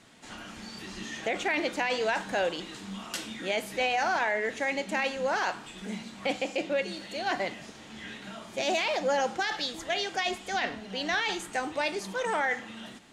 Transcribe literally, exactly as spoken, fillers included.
They're trying to tie you up, Cody. Yes, they are. They're trying to tie you up. What are you doing? Say, hey, little puppies. What are you guys doing? Be nice. Don't bite his foot hard.